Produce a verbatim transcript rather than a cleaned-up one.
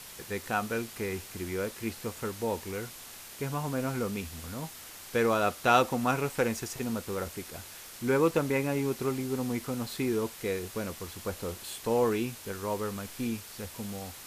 de Campbell que escribió de Christopher Vogler, que es más o menos lo mismo, ¿no? Pero adaptado con más referencias cinematográficas. Luego también hay otro libro muy conocido que, bueno, por supuesto, Story, de Robert McKee, es como